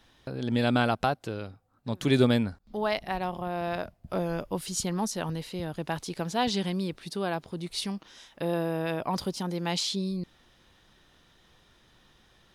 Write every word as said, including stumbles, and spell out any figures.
Elle met la main à la pâte euh, dans tous les domaines. Ouais, alors euh, euh, officiellement, c'est en effet euh, réparti comme ça. Jérémy est plutôt à la production, euh, entretien des machines.